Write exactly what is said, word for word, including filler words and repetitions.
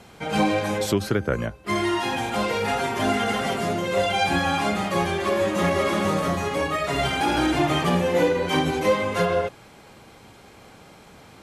Susretanja.